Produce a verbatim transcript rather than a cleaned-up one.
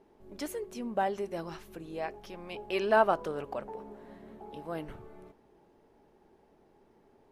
Yo sentí un balde de agua fría que me helaba todo el cuerpo. Y bueno,